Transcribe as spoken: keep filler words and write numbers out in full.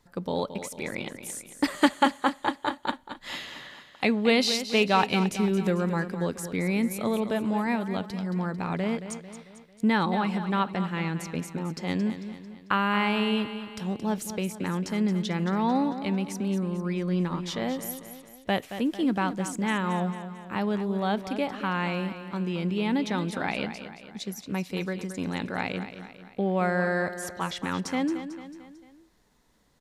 experience. I wish, I wish they got they into, into the remarkable experience a little bit more. I would love to hear more about it. No, I have not been high on Space Mountain. I don't love Space Mountain in general. It makes me really nauseous. But thinking about this now, I would love to get high on the Indiana Jones ride, which is my favorite Disneyland ride, or Splash Mountain.